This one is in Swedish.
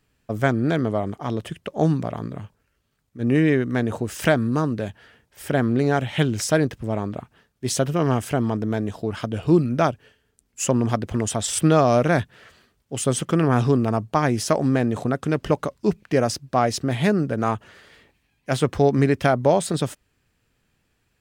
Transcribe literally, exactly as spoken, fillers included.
vänner med varandra. Alla tyckte om varandra. Men nu är ju människor främmande. Främlingar hälsar inte på varandra. Vissa av de här främmande människor hade hundar som de hade på något så här snöre. Och sen så kunde de här hundarna bajsa och människorna kunde plocka upp deras bajs med händerna. Alltså på militärbasen så